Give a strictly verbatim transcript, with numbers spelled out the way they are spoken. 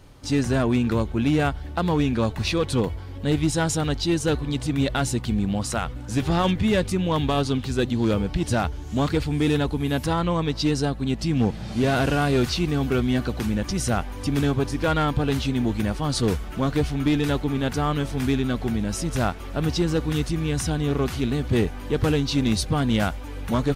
cheza winga wa kulia ama winga wa kushoto, na hivi sasa anacheza kwenye timu ya ASEC Mimosa. Zifahamu pia timu ambazo mchezaji huyo amepita. Mwaka elfu mbili na kumi na tano amecheza kwenye timu ya Rayo chini ya umri wa miaka kumi na tisa, timu inayopatikana pale nchini Burkina Faso. Mwaka elfu mbili na kumi na tano elfu mbili na kumi na sita amecheza kwenye timu ya San Roque Lepe ya pale nchini Hispania. Mwaka